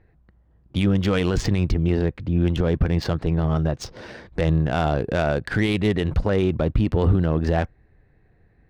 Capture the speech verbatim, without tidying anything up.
Do you enjoy listening to music? Do you enjoy putting something on that's been uh, uh, created and played by people who know exactly